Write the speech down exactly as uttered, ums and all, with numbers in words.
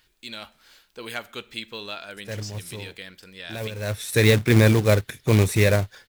you know, that we have good people that are interested in video games, and yeah. La verdad, sería el primer lugar que conociera